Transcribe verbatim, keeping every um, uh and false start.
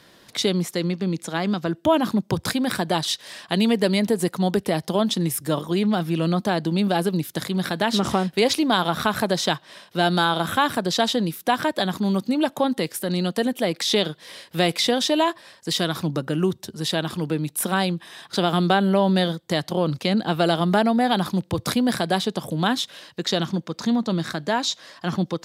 כשהם מסתיימים במצרים, אבל פה אנחנו פותחים מחדש. אני מדמיינת את זה כמו בתיאטרון, שנסגרים הווילונות האדומים, ואז הם נפתחים מחדש. נכון. ויש לי מערכה חדשה. והמערכה החדשה שנפתחת, אנחנו נותנים לה קונטקסט, אני נותנת לה הקשר. וההקשר שלה, זה שאנחנו בגלות, זה שאנחנו במצרים. עכשיו, הרמב"ן לא אומר תיאטרון, כן? אבל הרמב"ן אומר, אנחנו פותחים מחדש את החומש, וכשאנחנו פותחים אותו מחדש, אנחנו פותחים